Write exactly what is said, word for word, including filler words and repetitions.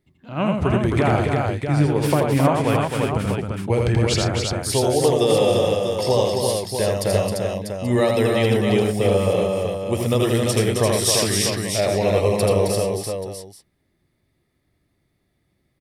I'm a pretty big guy. guy. He's able to fight me off like flipping wet paper sacks. So one of the clubs downtown, we were out there dealing with uh, with another incident across the street at one of the hotels.